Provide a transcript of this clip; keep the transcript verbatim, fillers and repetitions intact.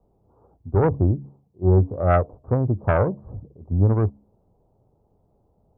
Dorothy is at Trinity College at the University